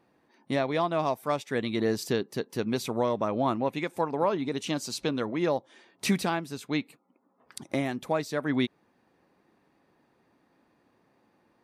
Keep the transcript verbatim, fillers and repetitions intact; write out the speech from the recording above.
Yeah, we all know how frustrating it is to, to, to miss a Royal by one. Well, if you get Fort of the Royal, you get a chance to spin their wheel two times this week and twice every week.